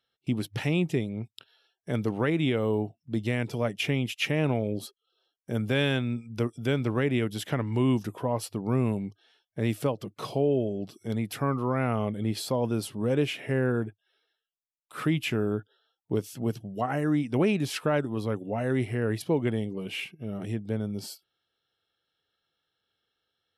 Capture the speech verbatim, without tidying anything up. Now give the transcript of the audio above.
he was painting and the radio began to like change channels. And then the, then the radio just kind of moved across the room and he felt a cold and he turned around and he saw this reddish haired creature with, with wiry, the way he described it was like wiry hair. He spoke good English. You know, he had been in this.